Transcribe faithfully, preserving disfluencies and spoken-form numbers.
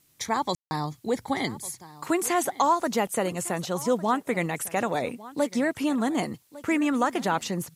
Travel style with Quince. Quince has all the jet-setting essentials you'll want for your next getaway, like European linen, premium luggage options,